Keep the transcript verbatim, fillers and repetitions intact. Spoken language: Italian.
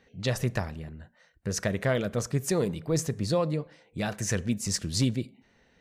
Just Italian, per scaricare la trascrizione di questo episodio e altri servizi esclusivi.